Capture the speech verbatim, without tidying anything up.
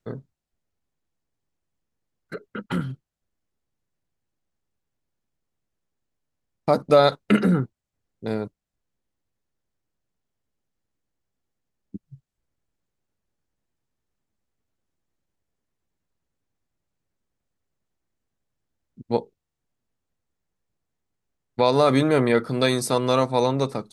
Hı. Hatta evet, bu, vallahi bilmiyorum, yakında insanlara falan da tak